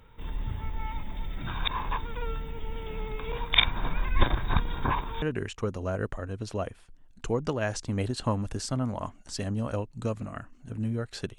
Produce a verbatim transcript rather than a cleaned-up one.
Creditors toward the latter part of his life. Toward the last, he made his home with his son-in-law, Samuel L. Gouverneur of New York City.